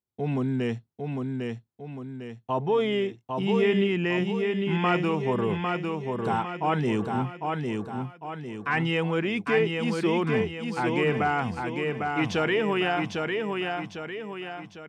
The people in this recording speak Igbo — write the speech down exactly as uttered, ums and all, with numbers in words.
ụmụnne ụmụnne ụmụnne ọ bụghị ihe niile mmadụ hụrụ mmadụ hụrụ ka ọ na-ekwu ọ na-ekwu ọ na-ekwu anyị enwere ike iso unu aga ebe ahụ aga ebe ahụ ị chọrọ ịhụ ya ị chọrọ ịhụ ya ị chọrọ ịhụ ya